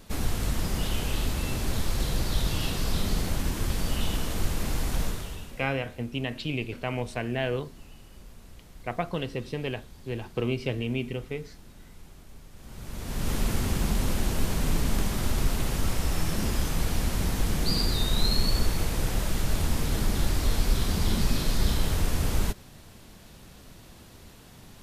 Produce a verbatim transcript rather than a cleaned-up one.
Acá de Argentina a Chile, que estamos al lado, capaz con excepción de las, de las provincias limítrofes,